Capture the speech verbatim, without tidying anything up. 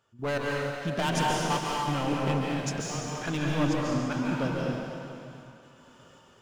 where he bats at the top, you know, and it's the, depending on who else on the mound, but uh,